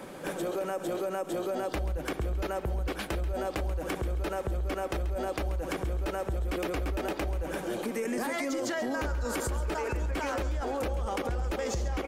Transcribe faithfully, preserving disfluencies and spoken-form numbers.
Joga na, joga na, joga na bunda, joga na bunda, joga na bunda, joga na, joga na, joga na bunda, joga na, joga na bunda. Que delícia, que loucura.